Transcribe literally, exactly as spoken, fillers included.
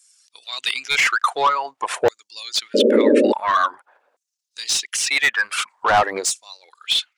But while the English recoiled before the blows of his powerful arm, they succeeded in routing his followers.